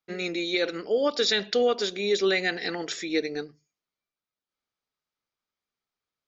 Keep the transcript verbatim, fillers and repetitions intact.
yn dy jierren oates en toates gizelingen en ûntfieringen.